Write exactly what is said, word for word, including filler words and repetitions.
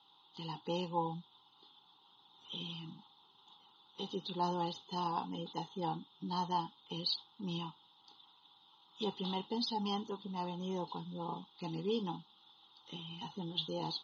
del apego. Eh, he titulado a esta meditación Nada es mío. Y el primer pensamiento que me ha venido cuando, que me vino eh, hace unos días,